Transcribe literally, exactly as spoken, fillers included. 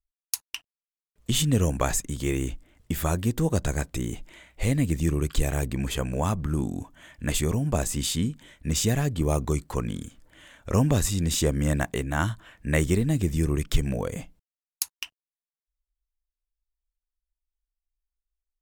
Ici nĩ rombas igĩrĩ ibangĩtwo gatagatĩ hena gĩthiũrũrĩ kĩa rangi mũcamu wa blue, nacio rombas ici nĩ cia rangi wa ngoikoni. Rombas ici nĩ cia mĩena ĩna na igĩrĩ na gĩthiũrũrĩ kĩmwe.